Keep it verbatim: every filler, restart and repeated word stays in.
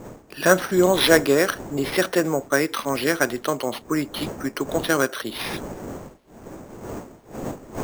L'influence Jagger n'est certainement pas étrangère à des tendances politiques plutôt conservatrices.